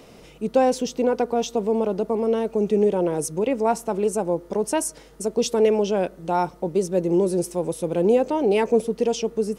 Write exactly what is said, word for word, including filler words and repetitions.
И тоа е суштината која што Вэ Ем Ар Д П М Н континуирано ја збори. Власта влеза во процес за кој што не може да обезбеди мнозинство во собранието, не ја консултираше опозиција.